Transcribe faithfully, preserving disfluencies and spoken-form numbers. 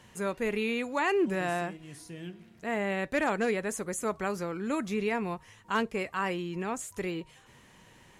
Per i Wind, eh, però noi adesso questo applauso lo giriamo anche ai nostri